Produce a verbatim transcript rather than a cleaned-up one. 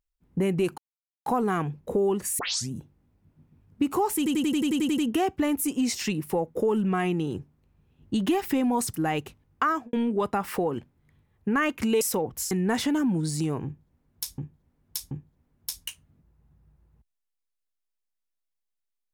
dem dey call am coal city because e get plenty history for coal mining. E get famous like Ahum Waterfall, Nike Lake Salt, and National Museum.